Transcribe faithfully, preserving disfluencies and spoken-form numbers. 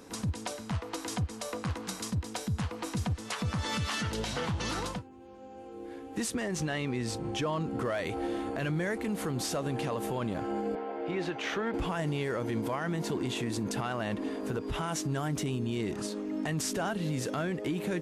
This man's name is John Gray, an American from Southern California. He is a true pioneer of environmental issues in Thailand for the past nineteen years and started his own eco